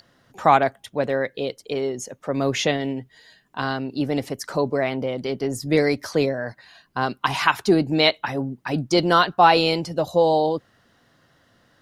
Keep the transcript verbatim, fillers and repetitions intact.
product, whether it is a promotion, um, even if it's co-branded, it is very clear. Um, I have to admit, I I did not buy into the whole